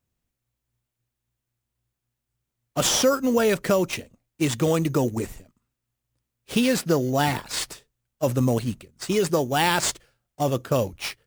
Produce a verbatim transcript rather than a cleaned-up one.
A certain way of coaching is going to go with him. He is the last of the Mohicans. He is the last of a coach